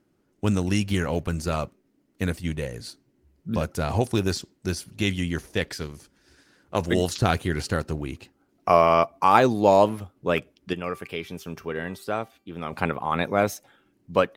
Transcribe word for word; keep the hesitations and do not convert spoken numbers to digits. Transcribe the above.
when the league year opens up in a few days. Yeah. But uh, hopefully this this gave you your fix of of Wolves talk here to start the week. Uh, I love like the notifications from Twitter and stuff, even though I'm kind of on it less. But